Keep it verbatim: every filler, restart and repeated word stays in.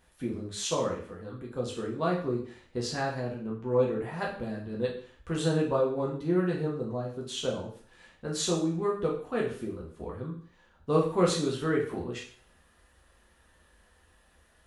feeling sorry for him because very likely his hat had an embroidered hatband in it, presented by one dearer to him than life itself, and so we worked up quite a feeling for him, though of course he was very foolish.